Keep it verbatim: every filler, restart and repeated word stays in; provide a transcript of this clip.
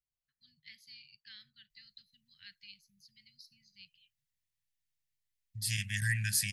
उन ऐसे काम करते हो तो फिर वो आते हैं सीन्स, मैंने वो सीन्स देखे। जी, बिहाइंड द सीन